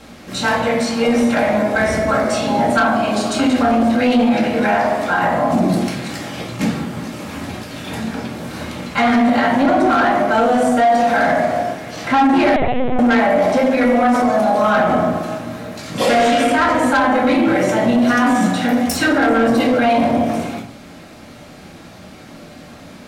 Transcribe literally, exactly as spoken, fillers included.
Chapter two, starting with verse fourteen. It's on page two twenty-three in your Pew Radical Bible. And at mealtime, Boaz said to her, "Come here, eat the bread, and dip your morsel in the wine." So she sat beside the reapers, and he passed her, to her roasted grain.